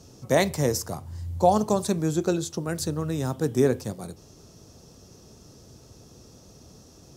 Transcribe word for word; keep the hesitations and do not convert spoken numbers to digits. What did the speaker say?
Bank है इसका, कौन कौन से म्यूजिकल इंस्ट्रूमेंट्स इन्होंने यहाँ पे दे रखे हैं हमारे को।